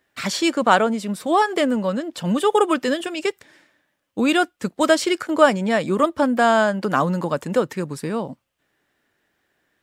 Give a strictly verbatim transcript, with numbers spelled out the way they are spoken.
다시 그 발언이 지금 소환되는 거는 정무적으로 볼 때는 좀 이게 오히려 득보다 실이 큰 거 아니냐 이런 판단도 나오는 것 같은데 어떻게 보세요?